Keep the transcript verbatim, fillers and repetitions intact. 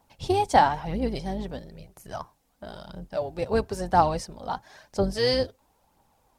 黑甲好像有点像日本人的名字哦。呃，对，我也我也不知道为什么啦。总之，